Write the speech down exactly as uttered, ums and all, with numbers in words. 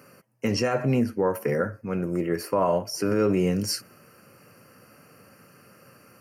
In Japanese warfare, when the leaders fall, civilians